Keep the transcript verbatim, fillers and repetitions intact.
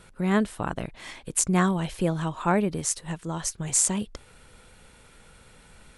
Grandfather, it's now I feel how hard it is to have lost my sight.